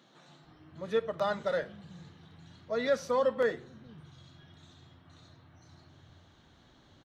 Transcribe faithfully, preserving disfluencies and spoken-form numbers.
मुझे प्रदान करें। और ये सौ रुपये